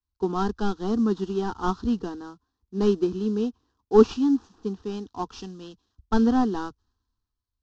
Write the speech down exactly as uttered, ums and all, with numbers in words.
کمار کا غیر مجریہ آخری گانا نئی دہلی میں اوشین سنفین آکشن میں پندرہ لاکھ